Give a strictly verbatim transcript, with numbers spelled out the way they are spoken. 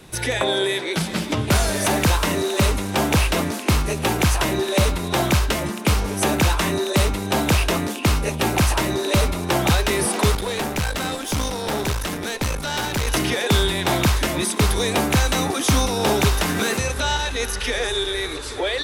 تكلم سبعلم تكي متعلم سبعلم تكي متعلم هنسكت وانت موجود ما نرضى نتكلم نسكت وانت موجود ما نرضى نتكلم.